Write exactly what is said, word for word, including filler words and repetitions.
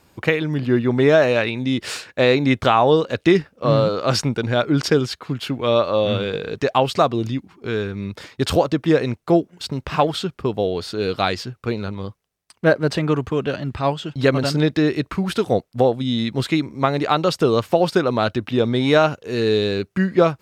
lokale miljø, jo mere er jeg egentlig, er jeg egentlig draget af det, og, mm. og sådan den her øltælskultur, og mm. øh, det afslappede liv. Øh, jeg tror, det bliver en god sådan, pause på vores øh, rejse, på en eller anden måde. Hvad, hvad tænker du på der? En pause? Jamen Hvordan? sådan et, et pusterum, hvor vi måske mange af de andre steder forestiller mig, at det bliver mere øh, byer,